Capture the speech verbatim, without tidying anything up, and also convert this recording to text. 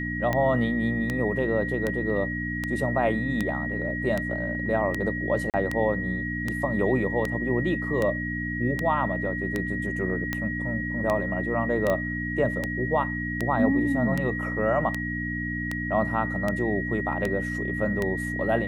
然后你你你有这个这个这个，就像外衣一样，这个淀粉料给它裹起来以后，你一放油以后，它不就立刻糊化嘛？叫就就就就就是烹烹烹调里面就让这个淀粉糊化，糊化以后不就相当于一个壳嘛？然后它可能就会把这个水分都锁在里